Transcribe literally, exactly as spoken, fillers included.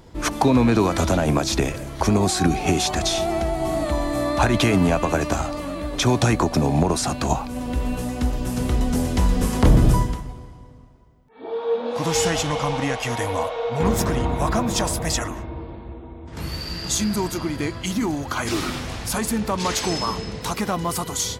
復興のめどが立たない町で苦悩する兵士たち。ハリケーンに暴かれた超大国の脆さとは。今年最初のカンブリア宮殿はものづくり若武者スペシャル。心臓づくりで医療を変える最先端町工場武田正俊。